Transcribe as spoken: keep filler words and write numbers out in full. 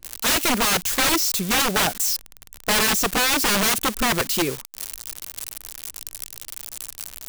I can draw a trace to your once, but I suppose I'll have to prove it to you.